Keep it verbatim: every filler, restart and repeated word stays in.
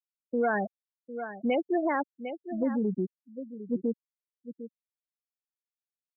Right. Right. Next we have Next we have visibility, visibility, which is which is